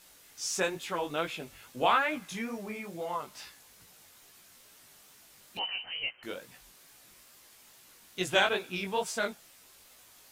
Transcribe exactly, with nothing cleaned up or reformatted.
central notion. Why do we want good? Is that an evil sen-